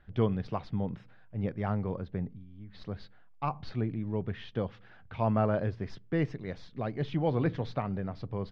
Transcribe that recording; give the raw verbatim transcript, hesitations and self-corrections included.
done this last month, and yet the angle has been useless. Absolutely rubbish stuff. Carmella as this, basically, a, like, as she was a literal stand-in, I suppose,